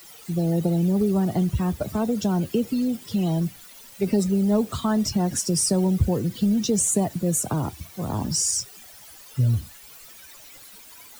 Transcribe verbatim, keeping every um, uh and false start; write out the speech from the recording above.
there that I know we want to unpack. But Father John, if you can, because we know context is so important, can you just set this up for us? Yeah.